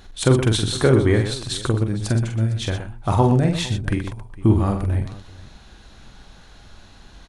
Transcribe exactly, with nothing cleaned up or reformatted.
Soto Scobius discovered in Central Asia a whole nation of people who hibernate.